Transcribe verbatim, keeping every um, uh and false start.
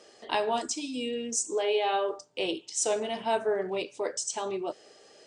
I want to use layout eight, so I'm going to hover and wait for it to tell me what